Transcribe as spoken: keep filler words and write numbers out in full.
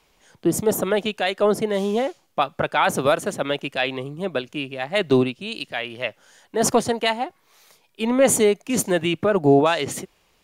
तो इसमें समय की इकाई कौन सी नहीं है, प्रकाश वर्ष समय की इकाई नहीं है, बल्कि क्या है, दूरी की इकाई है। नेक्स्ट क्वेश्चन क्या है, इनमें से किस नदी पर गोवा स्थित